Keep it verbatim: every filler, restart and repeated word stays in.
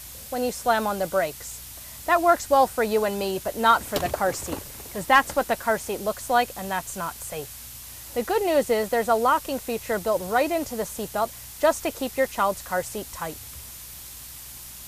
when you slam on the brakes. That works well for you and me, but not for the car seat, because that's what the car seat looks like, and that's not safe. The good news is there's a locking feature built right into the seatbelt just to keep your child's car seat tight.